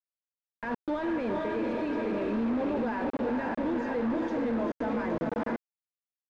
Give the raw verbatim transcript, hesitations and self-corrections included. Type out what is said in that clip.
Actualmente existe en el mismo lugar una cruz de mucho menor tamaño.